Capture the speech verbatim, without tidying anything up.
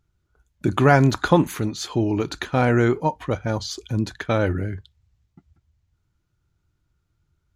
The Grand Conference Hall at Cairo Opera House and Cairo.